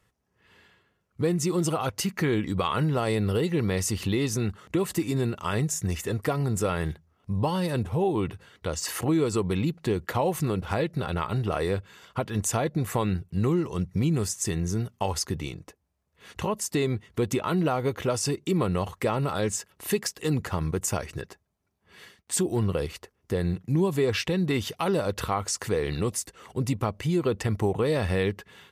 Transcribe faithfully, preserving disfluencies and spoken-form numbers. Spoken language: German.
Wenn Sie unsere Artikel über Anleihen regelmäßig lesen, dürfte Ihnen eins nicht entgangen sein. Buy and Hold, das früher so beliebte Kaufen und Halten einer Anleihe, hat in Zeiten von Null- und Minuszinsen ausgedient. Trotzdem wird die Anlageklasse immer noch gerne als Fixed Income bezeichnet. Zu Unrecht, denn nur wer ständig alle Ertragsquellen nutzt und die Papiere temporär hält,